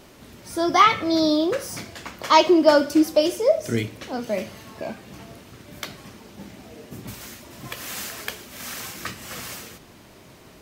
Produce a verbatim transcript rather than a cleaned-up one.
So that means I can go two spaces? Three. Oh, three. Okay.